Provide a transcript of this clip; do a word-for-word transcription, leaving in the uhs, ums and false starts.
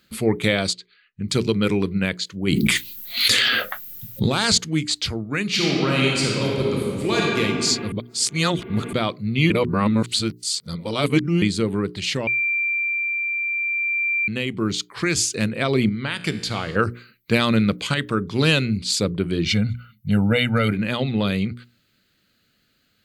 forecast until the middle of next week. Last week's torrential rains have opened the floodgates of Snell about new Brahmsits over at the Shaw. Neighbors Chris and Ellie McIntyre down in the Piper Glen subdivision near Ray Road and Elm Lane